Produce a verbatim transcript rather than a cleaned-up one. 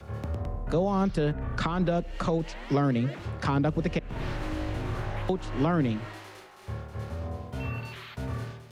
Go on to Conduct Coach Learning, Conduct with the K, Coach Learning.